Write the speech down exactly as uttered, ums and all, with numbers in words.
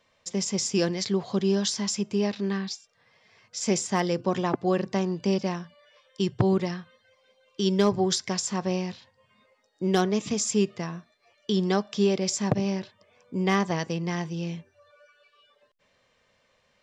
de sesiones lujuriosas y tiernas, se sale por la puerta entera y pura y no busca saber, no necesita y no quiere saber nada de nadie.